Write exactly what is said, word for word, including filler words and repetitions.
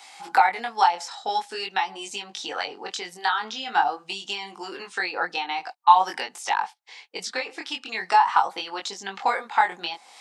Garden of Life's Whole Food Magnesium Chelate, which is non-G M O, vegan, gluten-free, organic, all the good stuff. It's great for keeping your gut healthy, which is an important part of managing